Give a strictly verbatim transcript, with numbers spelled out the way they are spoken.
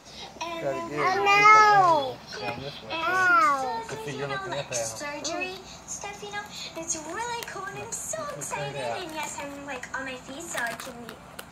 Ow! Ow! Good thing you're looking at that. Surgery stuff, you know, it's really cool, and I'm so excited. And yes, I'm like on my feet, so I can